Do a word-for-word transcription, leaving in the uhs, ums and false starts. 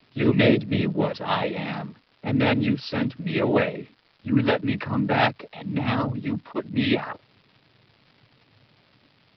You made me what I am, and then you sent me away. You let me come back, and now you put me out.